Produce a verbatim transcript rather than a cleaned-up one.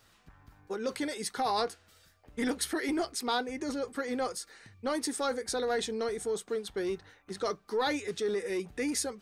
But looking at his card, he looks pretty nuts, man. He does look pretty nuts. ninety-five acceleration, ninety-four sprint speed. He's got great agility, decent